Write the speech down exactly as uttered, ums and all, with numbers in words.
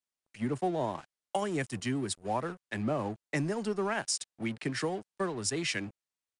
beautiful lawn. All you have to do is water and mow, and they'll do the rest. Weed control, fertilization,